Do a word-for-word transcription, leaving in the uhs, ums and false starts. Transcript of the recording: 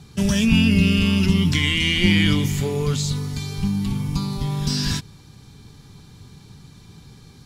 Wind gale force